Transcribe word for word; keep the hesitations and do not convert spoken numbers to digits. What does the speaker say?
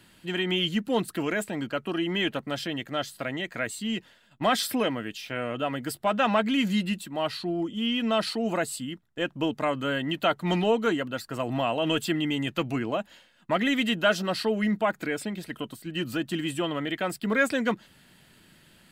время и японского рестлинга, которые имеют отношение к нашей стране, к России. Маша Слэмович, дамы и господа, могли видеть Машу и на шоу в России. Это было, правда, не так много, я бы даже сказал мало, но тем не менее это было. Могли видеть даже на шоу Impact Wrestling, если кто-то следит за телевизионным американским рестлингом.